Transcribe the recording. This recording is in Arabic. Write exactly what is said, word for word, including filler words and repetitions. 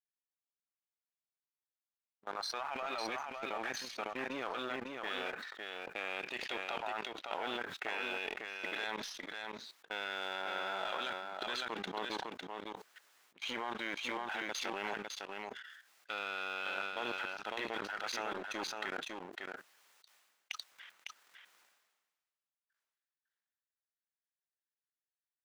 انا الصراحه بقى لو جيت لو جيت الصراحه دي هقول لك دي هقول لك آه، تيك توك طبعا تيك توك هقول لك آه، انستجرام انستجرام آه، هقول لك ديسكورد برضه ديسكورد برضه في برضه يوتيوب بحب استخدمه بحب استخدمه آه، برضه في التطبيق برضه بحب استخدم يوتيوب كده يوتيوب كده